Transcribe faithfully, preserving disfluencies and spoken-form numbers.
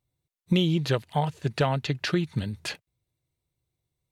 Needs of orthodontic treatment.